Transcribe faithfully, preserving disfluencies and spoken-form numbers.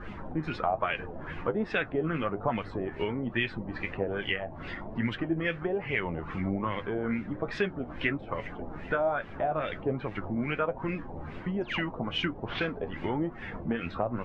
fritidsarbejde. Og det er især gældende, når det kommer til unge i det, som vi skal kalde, ja, de måske lidt mere velhavende kommuner. Øhm, I for eksempel Gentofte, der er der Gentofte Kommune, der er der kun fireogtyve komma syv procent af de unge mellem tretten